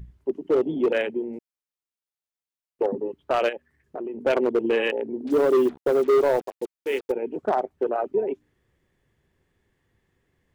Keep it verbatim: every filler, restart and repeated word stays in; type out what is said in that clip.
potuto dire di un modo, stare all'interno delle migliori squadre d'Europa, competere, giocarsela, direi